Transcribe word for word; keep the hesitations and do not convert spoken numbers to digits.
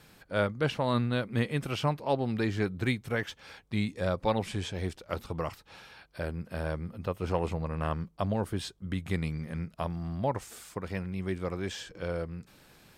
Uh, best wel een uh, interessant album, deze drie tracks die uh, Panopsis heeft uitgebracht. En um, dat is alles onder de naam Amorphous Beginning. En Amorph, voor degene die niet weet wat het is, um,